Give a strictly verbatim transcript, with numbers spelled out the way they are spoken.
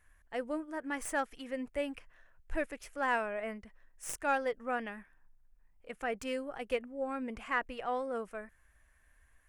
I won't let myself even think Perfect Flower and Scarlet Runner. If I do, I get warm and happy all over.